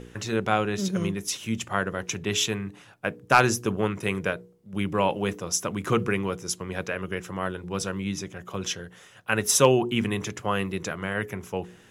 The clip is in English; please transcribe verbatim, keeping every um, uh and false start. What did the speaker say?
about it. Mm-hmm. I mean, it's a huge part of our tradition. Uh, that is the one thing that we brought with us, that we could bring with us when we had to emigrate from Ireland, was our music, our culture. And it's so even intertwined into American folk.